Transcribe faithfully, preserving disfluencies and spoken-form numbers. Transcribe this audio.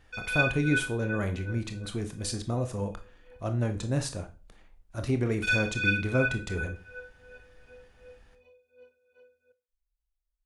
That found her useful in arranging meetings with Missus Malethorpe, unknown to Nesta, and he believed her to be devoted to him.